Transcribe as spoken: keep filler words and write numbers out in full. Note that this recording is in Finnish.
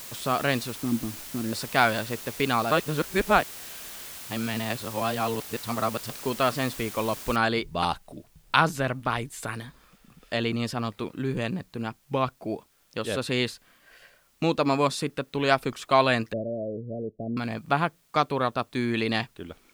tuossa Rensys-sarjassa käy ja sitten finaaleissa hyvä. Hän menee se hoa jallutti, samaravat jatkuu taas ensi viikonloppuna, eli Baku. Azerbaidžan, eli niin sanottu lyhennettynä Baku, jossa yep. siis muutama vuosi sitten tuli F yksi kalentereihin, eli tämmönen vähän katurata tyylinen. Kyllä.